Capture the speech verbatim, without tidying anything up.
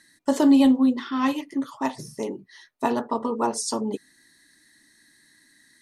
Byddwn ni yn mwynhau ac yn chwerthin fel y bobl welsom ni.